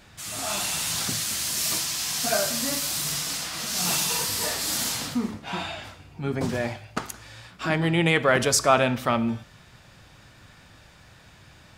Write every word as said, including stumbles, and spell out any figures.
Moving day. Hi, I'm your new neighbor. I just got in from